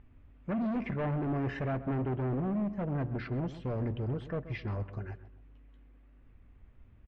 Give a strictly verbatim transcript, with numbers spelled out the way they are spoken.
ولی یک راهنمای خردمند و دانا میتواند به شما سوال درست را پیشنهاد کند.